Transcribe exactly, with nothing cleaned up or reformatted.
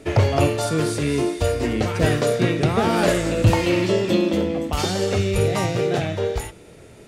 sushi dicanting